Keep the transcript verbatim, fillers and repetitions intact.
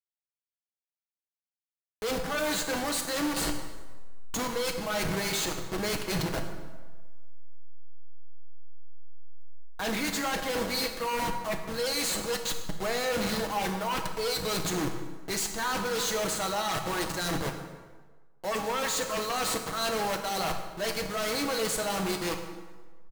encouraged the Muslims to make migration, to make hijrah. And hijrah can be from a place which where you are not able to establish your salah, for example, or worship Allah subhanahu wa ta'ala, like Ibrahim alayhi salam he did.